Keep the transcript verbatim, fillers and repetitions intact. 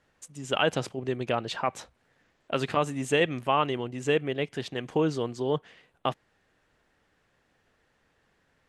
diese Altersprobleme gar nicht hat. Also quasi dieselben Wahrnehmungen, dieselben elektrischen Impulse und so,